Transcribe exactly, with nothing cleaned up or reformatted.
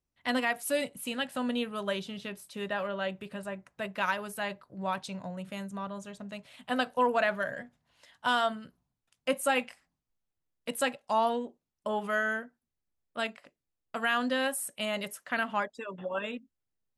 And like I've so, seen like so many relationships too that were like because like the guy was like watching OnlyFans models or something and like or whatever. Um it's like it's like all over like around us and it's kind of hard to avoid.